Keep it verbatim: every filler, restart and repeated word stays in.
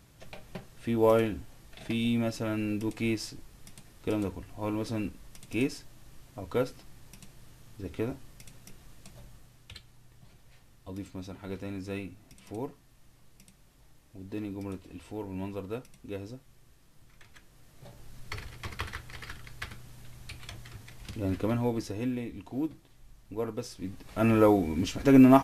في وايل، في مثلا دو كيس، الكلام ده كله. هقول مثلا كيس او كاست زي كده. اضيف مثلا حاجة تاني زي فور، واداني جملة الفور بالمنظر ده جاهزة. يعني كمان هو بيسهل لي الكود مجرد بس انا لو مش محتاج ان انا